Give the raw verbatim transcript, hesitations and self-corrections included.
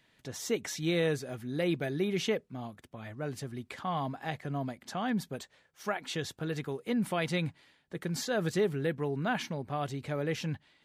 After six years of Labour leadership, marked by relatively calm economic times but fractious political infighting, the Conservative Liberal National Party coalition